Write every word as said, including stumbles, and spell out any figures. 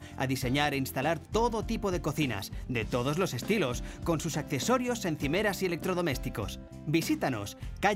a diseñar e instalar todo tipo de cocinas, de todos los estilos, con sus accesorios, encimeras y electrodomésticos. Visítanos, calle